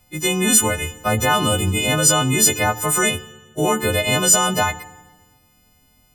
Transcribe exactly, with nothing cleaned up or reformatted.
Being newsworthy by downloading the Amazon Music app for free, or go to amazon dot com.